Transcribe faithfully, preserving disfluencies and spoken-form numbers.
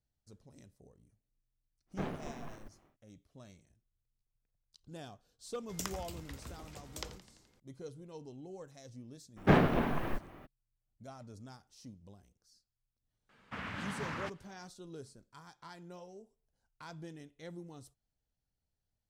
a plan for you. He has a plan. Now, some of you all under the sound of my voice, because we know the Lord has you listening. God does not shoot blanks. You said, brother pastor, listen, I, I know I've been in everyone's